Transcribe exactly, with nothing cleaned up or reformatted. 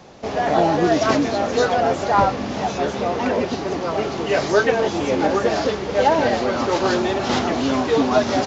We're gonna stop. Yeah, we're gonna we're gonna take the yeah. over a minute. If she feels like